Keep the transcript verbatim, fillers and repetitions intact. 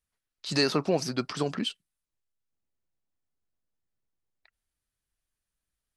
qui d'ailleurs sur le coup on faisait de plus en plus.